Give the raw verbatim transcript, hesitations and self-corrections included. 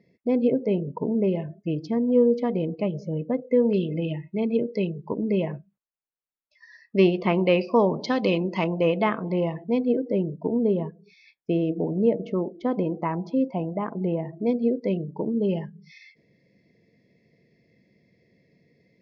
nên hữu tình cũng lìa, vì chân như cho đến cảnh giới bất tư nghỉ lìa nên hữu tình cũng lìa. Vì thánh đế khổ cho đến thánh đế đạo lìa nên hữu tình cũng lìa. Vì bốn niệm trụ cho đến tám chi thánh đạo lìa nên hữu tình cũng lìa.